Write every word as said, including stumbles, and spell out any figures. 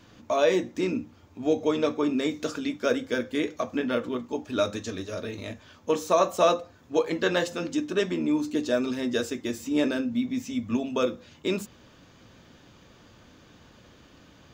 आए दिन वो कोई ना कोई नई तख्लीकारी करके अपने नेटवर्क को फैलाते चले जा रहे हैं। और साथ साथ वो इंटरनेशनल जितने भी न्यूज़ के चैनल हैं जैसे कि C N N, B B C, Bloomberg, इन